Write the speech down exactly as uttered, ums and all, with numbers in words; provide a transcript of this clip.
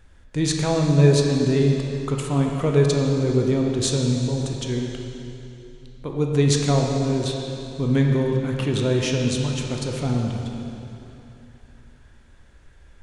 These calumnies indeed could find credit only with the undiscerning multitude, but with these calumnies were mingled accusations much better founded.